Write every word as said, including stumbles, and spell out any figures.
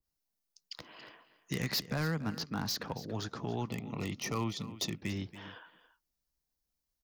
The experiment mascot was accordingly chosen to be